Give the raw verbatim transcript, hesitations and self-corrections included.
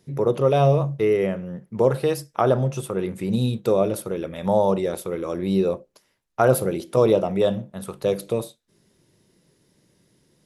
Por otro lado, eh, Borges habla mucho sobre el infinito, habla sobre la memoria, sobre el olvido, habla sobre la historia también en sus textos.